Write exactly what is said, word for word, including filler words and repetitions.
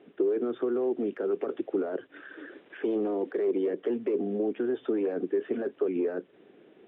Tuve no solo mi caso particular, sino creería que el de muchos estudiantes en la actualidad